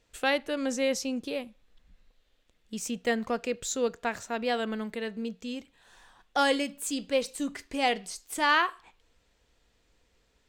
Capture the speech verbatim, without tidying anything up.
perfeita, mas é assim que é. E citando qualquer pessoa que está ressabiada, mas não quer admitir, olha, tipo, és tu que perdes, tá?